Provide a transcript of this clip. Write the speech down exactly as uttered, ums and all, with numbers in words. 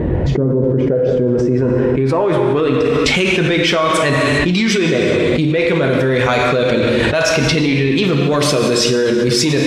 struggled for stretches during the season. He was always willing to take the big shots, and he'd usually make them. He'd make them at a very high clip, and that's continued even more so this year, and we've seen it